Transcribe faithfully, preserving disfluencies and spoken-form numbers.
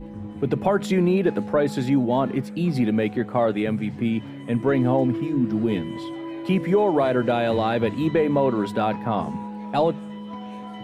With the parts you need at the prices you want, it's easy to make your car the M V P and bring home huge wins. Keep your ride or die alive at ebay motors dot com. Alec